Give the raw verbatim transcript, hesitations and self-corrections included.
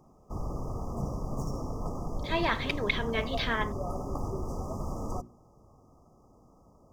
ถ้าอยากให้หนูทำงานให้ทัน